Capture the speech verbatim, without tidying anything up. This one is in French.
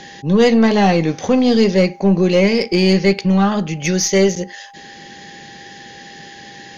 Noël Mala est le premier évêque congolais et évêque noir du diocèse